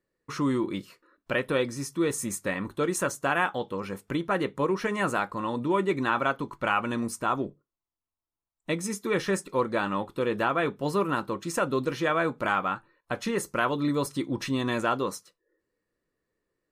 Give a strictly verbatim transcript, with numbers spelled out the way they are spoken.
porušujú ich. Preto existuje systém, ktorý sa stará o to, že v prípade porušenia zákonov dôjde k návratu k právnemu stavu. Existuje šesť orgánov, ktoré dávajú pozor na to, či sa dodržiavajú práva a či je spravodlivosti učinené zadosť.